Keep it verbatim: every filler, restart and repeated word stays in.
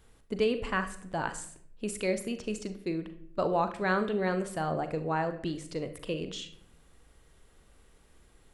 The day passed thus. He scarcely tasted food, but walked round and round the cell like a wild beast in its cage.